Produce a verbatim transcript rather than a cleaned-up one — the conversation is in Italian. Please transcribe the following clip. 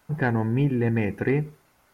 Mancano mille metri